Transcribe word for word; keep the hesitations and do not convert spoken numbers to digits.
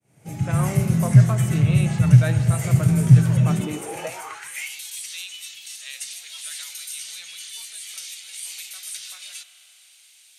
Então, qualquer paciente, na verdade, a gente está trabalhando com esses pacientes que têm